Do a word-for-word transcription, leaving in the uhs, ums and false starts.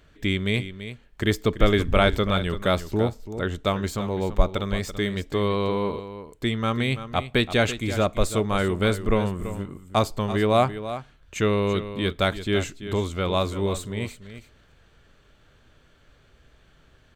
týmy. Crystal Palace, Brighton a Newcastle, takže tam by som bol opatrný s týmito týmami. A päť ťažkých zápasov majú West Brom, Aston Villa, čo je taktiež dosť veľa z osem.